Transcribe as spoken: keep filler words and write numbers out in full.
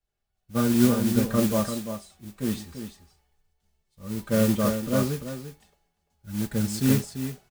value and the canvas increases. So you can just press it and you can see